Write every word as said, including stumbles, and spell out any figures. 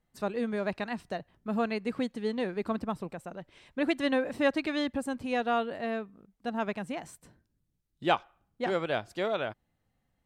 Umeå veckan efter. Men hörni, det skiter vi nu. Vi kommer till massa olika städer. Men det skiter vi nu, för jag tycker vi presenterar eh, den här veckans gäst. Ja, ja. Gör vi det. Ska jag göra det?